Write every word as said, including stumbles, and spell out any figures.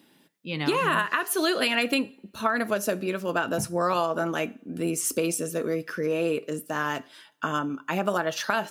you know? Yeah, absolutely. And I think part of what's so beautiful about this world and like these spaces that we create is that um, I have a lot of trust